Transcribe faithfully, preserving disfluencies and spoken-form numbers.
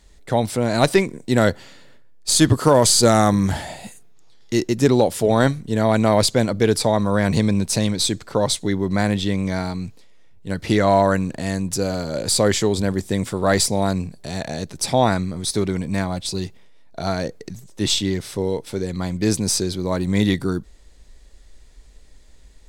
confident. And I think, you know, Supercross, um, it, it did a lot for him. You know, I know I spent a bit of time around him and the team at Supercross. We were managing, um, you know, P R and, and uh, socials and everything for Raceline at the time. We're still doing it now, actually, uh, this year for, for their main businesses with I D Media Group.